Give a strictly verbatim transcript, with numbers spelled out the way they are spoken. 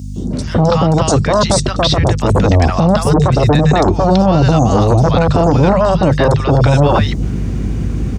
තාන්තාවක චිත්තක්ෂයට පත්ව තිබෙනවා. තවත් විසි දෙනෙකු තුවාල මහා වරක පොළොව ඇතුළත් කරවයි.